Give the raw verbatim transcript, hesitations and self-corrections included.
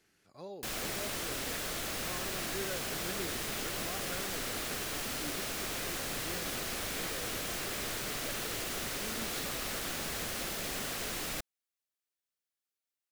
Oh, I don't want to do that to me. There's a lot of animals.